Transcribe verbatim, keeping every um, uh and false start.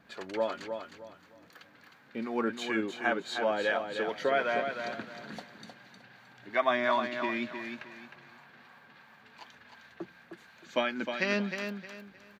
to run, run, run, in order in to order to have it slide, have it slide out. out. So we'll try, so we'll that. try that. I got my Allen key. key. Find the Find pin. The pin.